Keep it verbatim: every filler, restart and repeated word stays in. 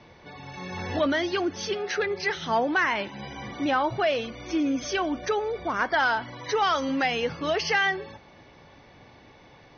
我们用青春之豪迈，描绘锦绣中华的壮美河山。